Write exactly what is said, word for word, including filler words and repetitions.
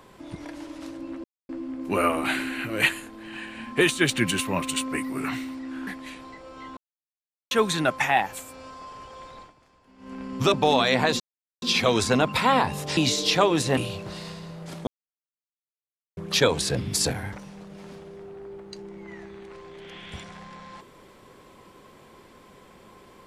Well, his sister just wants to speak with him. Chosen a path. The boy has chosen a path. He's chosen... Chosen, sir.